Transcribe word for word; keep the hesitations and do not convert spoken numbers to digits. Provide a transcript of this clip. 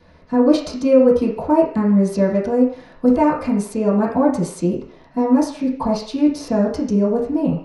I wish to deal with you quite unreservedly, without concealment or deceit. I must request you so to deal with me.